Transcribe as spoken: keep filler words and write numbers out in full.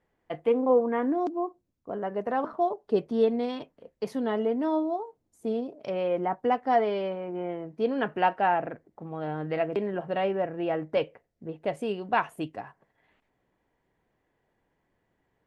Tengo una Lenovo con la que trabajo que tiene, es una Lenovo, ¿sí? Eh, la placa de, tiene una placa r- como de, de la que tienen los drivers Realtek, ¿viste? Así, básica.